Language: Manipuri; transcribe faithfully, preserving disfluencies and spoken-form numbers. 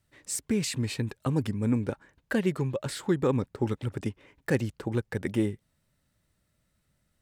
ꯁ꯭ꯄꯦꯁ ꯃꯤꯁꯟ ꯑꯃꯒꯤ ꯃꯅꯨꯡꯗ ꯀꯔꯤꯒꯨꯝꯕ ꯑꯁꯣꯏꯕ ꯑꯃ ꯊꯣꯛꯂꯛꯂꯕꯗꯤ ꯀꯔꯤ ꯊꯣꯛꯂꯛꯀꯗꯒꯦ?